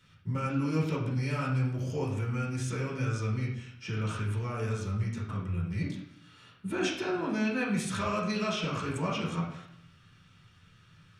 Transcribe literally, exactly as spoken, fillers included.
מעלויות הבנייה הנמוכות ומהניסיון היזמי של החברה היזמית הקבלנית, ושתינו נהנה משכר הדירה שהחברה שלך